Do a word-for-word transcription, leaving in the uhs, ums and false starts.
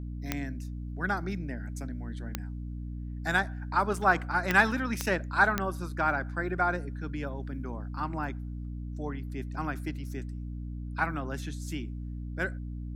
And we're not meeting there on Sunday mornings right now. And I, I was like, I, and I literally said, I don't know if this is God. I prayed about it. It could be an open door. I'm like forty, fifty. I'm like fifty, fifty. I don't know. Let's just see. Better.